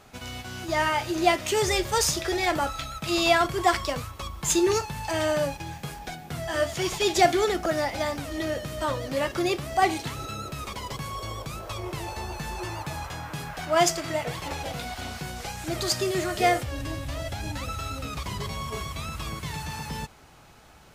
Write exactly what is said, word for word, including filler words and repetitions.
Il y a, il y a que Zelfos qui connaît la map et un peu d'Arkham. Sinon, euh, euh, Fefe Diablo ne, connaît, la, ne, pardon, ne la connaît pas du tout. Ouais, s'il te plaît. Mets ton skin de Jean-Kev.